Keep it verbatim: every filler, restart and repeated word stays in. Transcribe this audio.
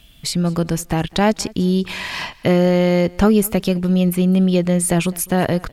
Musimy go dostarczać i y, to jest tak jakby między innymi jeden z zarzutów,